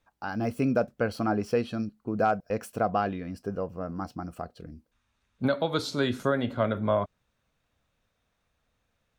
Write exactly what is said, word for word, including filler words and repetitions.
And I think that personalization could add extra value instead of uh, mass manufacturing. Now, obviously, for any kind of market,